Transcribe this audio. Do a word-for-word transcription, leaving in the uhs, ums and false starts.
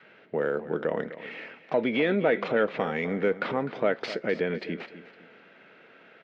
where we're going. I'll begin by clarifying the complex identity